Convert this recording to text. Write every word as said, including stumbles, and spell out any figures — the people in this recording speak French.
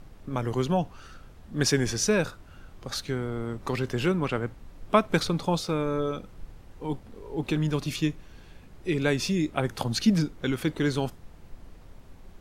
Malheureusement. Mais c'est nécessaire. Parce que quand j'étais jeune, moi j'avais pas de personnes trans euh, au, auxquelles m'identifier. Et là ici, avec TransKids, le fait que les enfants